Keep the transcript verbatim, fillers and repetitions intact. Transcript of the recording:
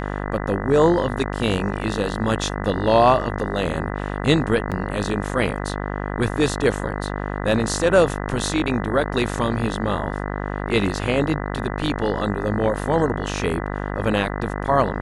but the will of the king is as much the law of the land in Britain as in France, with this difference, that instead of proceeding directly from his mouth, it is handed to the people under the more formidable shape of an act of Parliament.